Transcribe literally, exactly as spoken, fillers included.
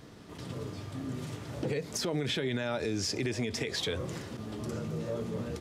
Okay, so what I'm going to show you now is editing a texture.